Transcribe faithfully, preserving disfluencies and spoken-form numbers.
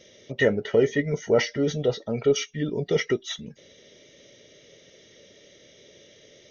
der mit häufigen Vorstößen das Angriffsspiel unterstützen.